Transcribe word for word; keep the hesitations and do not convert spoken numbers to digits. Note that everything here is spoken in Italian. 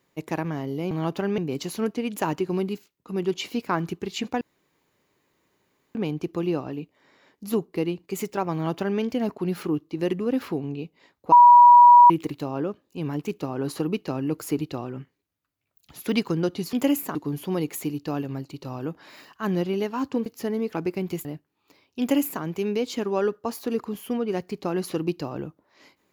Le caramelle, naturalmente, invece, sono utilizzati come, dif- come dolcificanti principalmente i polioli, zuccheri che si trovano naturalmente in alcuni frutti, verdure e funghi, quali l'eritritolo, il maltitolo, il sorbitolo, lo xilitolo. Studi condotti su interessanti sul consumo di xilitolo e maltitolo hanno rilevato un'infezione microbica intestinale. Interessante invece il ruolo opposto del consumo di lattitolo e sorbitolo.